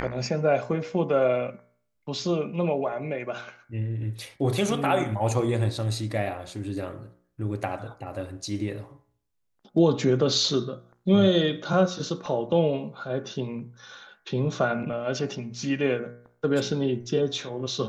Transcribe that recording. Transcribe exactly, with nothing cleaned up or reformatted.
可能现在恢复的不是那么完美吧。嗯嗯，我听说打羽嗯，毛球也很伤膝盖啊，是不是这样的？如果打的打得很激烈的话，我觉得是的，因嗯为它其实跑动还挺频繁的，而且挺激烈的，特别是你接球的时候。